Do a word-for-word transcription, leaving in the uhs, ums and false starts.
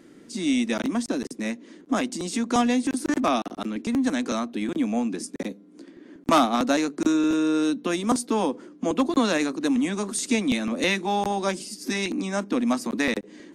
チでありましたらですね、まあ、いち、にしゅうかん練習すれば、あの、いけるんじゃないかなというふうに思うんですね。まあ、大学と言いますと、もうどこの大学でも入学試験に、あの、英語が必須になっておりますので、